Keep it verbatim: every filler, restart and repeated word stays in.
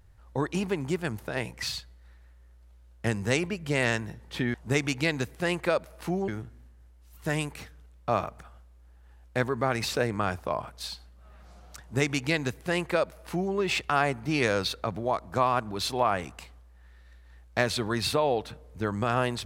or even give him thanks. And they began to, they began to think up, fool, think up. Everybody say my thoughts. They began to think up foolish ideas of what God was like. As a result, their minds